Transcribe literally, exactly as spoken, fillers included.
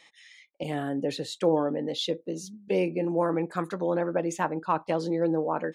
and there's a storm and the ship is big and warm and comfortable and everybody's having cocktails and you're in the water